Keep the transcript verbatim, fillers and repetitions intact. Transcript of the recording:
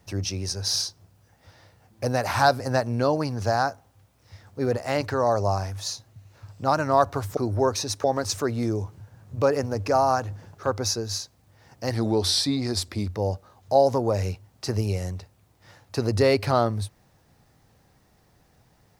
through Jesus. And that have, and that knowing that, we would anchor our lives, not in our performance, who works his performance for you, but in the God purposes and who will see his people all the way to the end, till the day comes